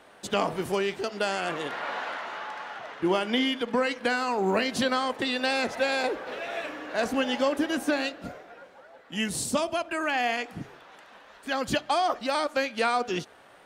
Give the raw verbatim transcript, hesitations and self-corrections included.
off before you come down here. Do I need to break down wrenching off to your NASDAQ? That's when you go to the sink, you soap up the rag. Don't you? Oh, y'all think y'all the